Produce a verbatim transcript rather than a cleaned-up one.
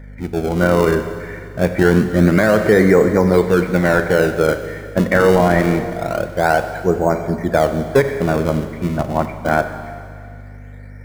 people will know is, if you're in, in America, you'll, you'll know Virgin America is a, an airline uh, that was launched in two thousand six, and I was on the team that launched that.